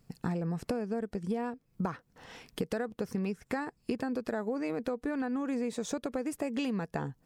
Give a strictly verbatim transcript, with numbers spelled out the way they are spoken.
Αλλά με αυτό εδώ ρε παιδιά, μπα. Και τώρα που το θυμήθηκα, ήταν το τραγούδι με το οποίο νανούριζε η Σωσό το παιδί στα εγκλήματα.